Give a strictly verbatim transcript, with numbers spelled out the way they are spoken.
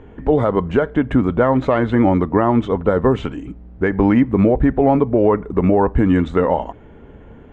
People have objected to the downsizing on the grounds of diversity. They believe the more people on the board, the more opinions there are.